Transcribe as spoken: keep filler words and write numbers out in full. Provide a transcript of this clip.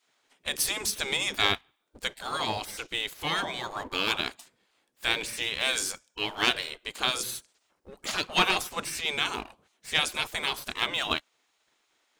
It seems to me that the girl should be far more robotic than she is already, because what else would she know? She has nothing else to emulate.